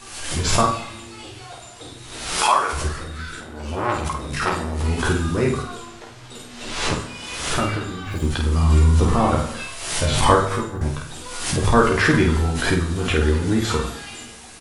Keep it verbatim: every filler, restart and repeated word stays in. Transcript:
Huh? Part of it. Including labor. Contribution to the value of the product as part for the part attributable to material resource.